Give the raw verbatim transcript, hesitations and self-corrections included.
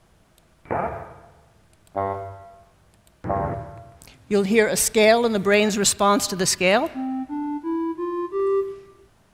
You'll hear a scale and the brain's response to the scale.